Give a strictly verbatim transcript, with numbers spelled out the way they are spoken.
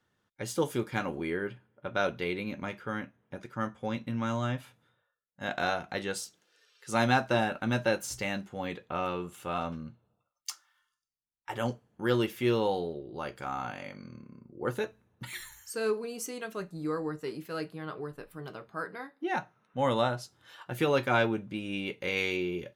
I still feel kind of weird about dating at my current at the current point in my life. Uh, I just because I'm at that I'm at that standpoint of um, I don't really feel like I'm worth it. So when you say you don't feel like you're worth it, you feel like you're not worth it for another partner? Yeah, more or less. I feel like I would be a